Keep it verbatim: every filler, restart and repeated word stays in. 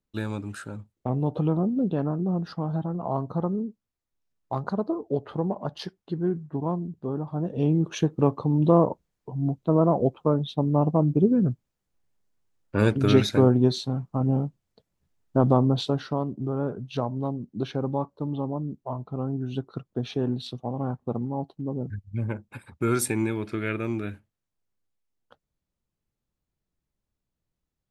Hatırlayamadım şu an. Ben de hatırlamıyorum da genelde hani şu an herhalde Ankara'nın Ankara'da oturuma açık gibi duran böyle hani en yüksek rakımda muhtemelen oturan insanlardan biri benim. Evet, doğru Jack sen. bölgesi. Hani ya ben mesela şu an böyle camdan dışarı baktığım zaman Ankara'nın yüzde kırk beşi ellisi falan ayaklarımın altında benim. Doğru, senin ev otogardan da.